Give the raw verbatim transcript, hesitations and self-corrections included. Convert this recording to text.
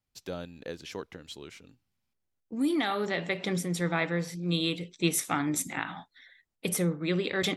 done as a short-term solution? We know that victims and survivors need these funds now. It's a really urgent